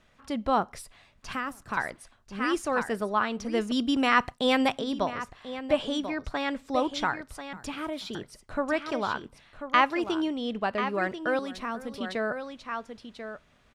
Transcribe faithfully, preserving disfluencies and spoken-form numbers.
books, task cards, task resources cards, aligned to res- the V B map and the ABLES, and the behavior ABLES, plan flowcharts, data sheets, curriculum, data sheets, curriculum, everything you need, whether you are an early childhood teacher, early childhood teacher